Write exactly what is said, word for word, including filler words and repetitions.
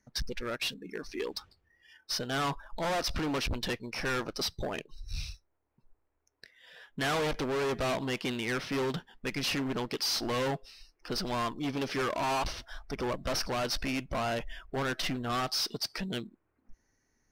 to the direction of your field. So now all that's pretty much been taken care of at this point. Now we have to worry about making the airfield, making sure we don't get slow, because um, even if you're off the best glide speed by one or two knots, it's gonna